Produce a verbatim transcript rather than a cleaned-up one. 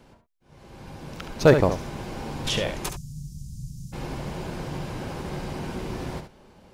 Take off. Check.